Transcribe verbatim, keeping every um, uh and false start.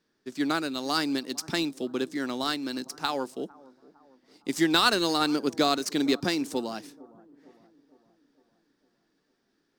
If you're not in alignment, it's painful, but if you're in alignment, it's powerful. If you're not in alignment with God, it's going to be a painful life.